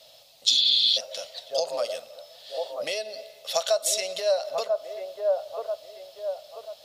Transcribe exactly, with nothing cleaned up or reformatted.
Qo'rqmagin. Men faqat senga bir